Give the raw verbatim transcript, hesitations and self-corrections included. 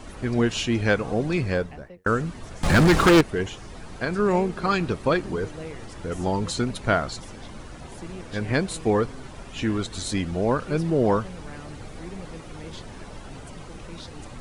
in which she had only had the heron and the crayfish and her own kind to fight with, had long since passed, and henceforth she was to see more and more